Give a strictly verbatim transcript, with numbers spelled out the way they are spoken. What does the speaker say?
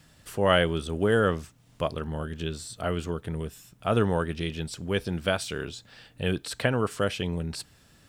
before I was aware of Butler Mortgages, I was working with other mortgage agents with investors, and it's kind of refreshing when